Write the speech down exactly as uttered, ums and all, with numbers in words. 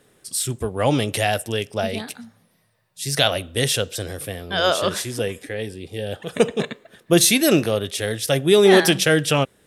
super Roman Catholic. Like, yeah. she's got like bishops in her family. Oh. And shit. She's like crazy. Yeah. But she didn't go to church. Like, we only yeah. went to church on